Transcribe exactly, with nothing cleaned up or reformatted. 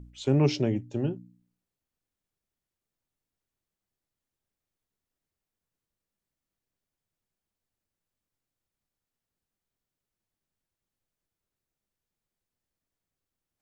Senin hoşuna gitti mi?